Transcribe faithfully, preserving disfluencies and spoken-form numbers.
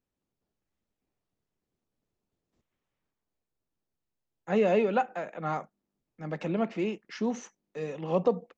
ايوه ايوه، لا انا انا بكلمك في ايه، شوف آه، الغضب